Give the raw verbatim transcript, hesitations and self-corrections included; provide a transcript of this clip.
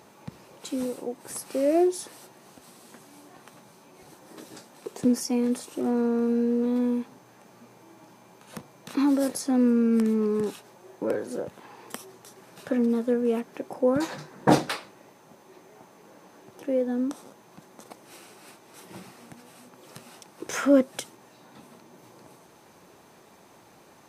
two oak stairs, some sandstone. How about some, where is it? Put another reactor core. Three of them. Put